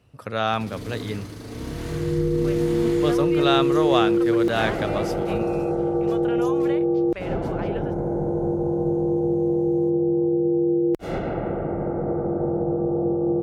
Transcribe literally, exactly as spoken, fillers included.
สงครามกับพระอินทร์เมื่อสงครามระหว่างเทวดากับอสูร